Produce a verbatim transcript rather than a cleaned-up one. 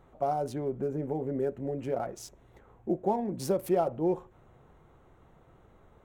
paz e o desenvolvimento mundiais. O quão desafiador